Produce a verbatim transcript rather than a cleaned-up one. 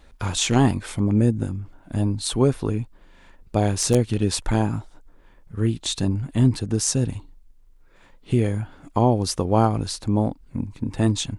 I shrank from amid them, and swiftly, by a circuitous path, reached and entered the city. Here all was the wildest tumult and contention.